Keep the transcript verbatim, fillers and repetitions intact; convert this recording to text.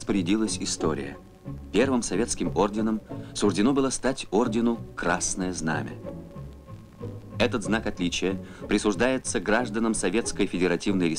Распорядилась история. Первым советским орденом суждено было стать ордену «Красное Знамя». Этот знак отличия присуждается гражданам Советской Федеративной Республики